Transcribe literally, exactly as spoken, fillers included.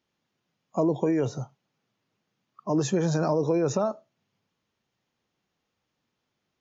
alıkoyuyorsa, alışverişin seni alıkoyuyorsa